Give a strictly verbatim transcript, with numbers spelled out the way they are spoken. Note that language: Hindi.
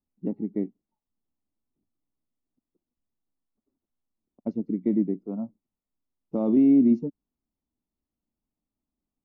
या क्रिकेट? अच्छा, क्रिकेट ही देखते हो ना? तो अभी रिसेंट